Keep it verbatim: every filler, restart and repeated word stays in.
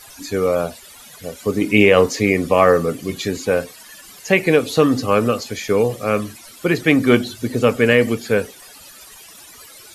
to uh, uh, for the E L T environment, which has uh, taken up some time, that's for sure. Um, but it's been good because I've been able to